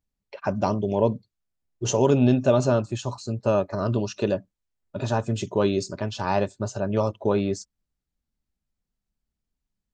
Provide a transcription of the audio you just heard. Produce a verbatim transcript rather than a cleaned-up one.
حد عنده مرض، وشعور ان انت مثلا في شخص انت كان عنده مشكله، ما كانش عارف يمشي كويس، ما كانش عارف مثلا يقعد كويس.